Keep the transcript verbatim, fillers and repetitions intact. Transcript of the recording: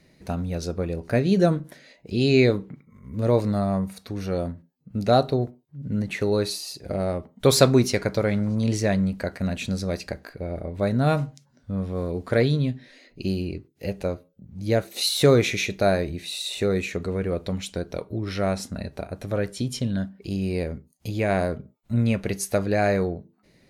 Там я заболел ковидом, и ровно в ту же дату началось э, то событие, которое нельзя никак иначе называть, как э, война в Украине. И это я все еще считаю и все еще говорю о том, что это ужасно, это отвратительно. И я не представляю,